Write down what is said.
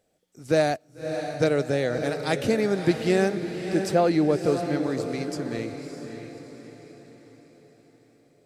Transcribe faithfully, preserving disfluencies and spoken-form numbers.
that that are there. And I can't even begin to tell you what those memories mean to me.